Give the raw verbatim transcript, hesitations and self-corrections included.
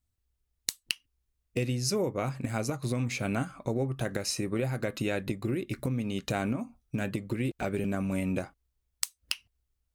Erizooba nihaza kuza omushana oba obutagasi buri ahagati ya diguri ikumi n'itaano na diguri abiri na mwenda.